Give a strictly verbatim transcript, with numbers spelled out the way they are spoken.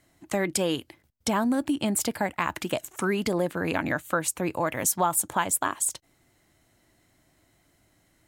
Third date. Download the Instacart app to get free delivery on your first three orders while supplies last.